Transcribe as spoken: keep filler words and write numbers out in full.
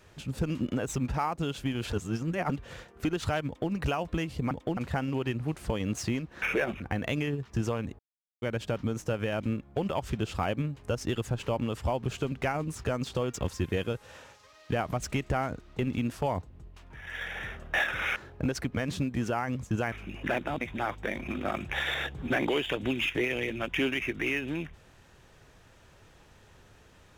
finden es sympathisch, wie beschissen sie sind. Ja, und viele schreiben unglaublich, man, man kann nur den Hut vor ihnen ziehen. Ja. Ein Engel, sie sollen der Stadt Münster werden. Und auch viele schreiben, dass ihre verstorbene Frau bestimmt ganz, ganz stolz auf sie wäre. Ja, was geht da in ihnen vor? Und es gibt Menschen, die sagen, sie seien... Da darf ich nachdenken. Dann. Mein größter Wunsch wäre natürlich gewesen,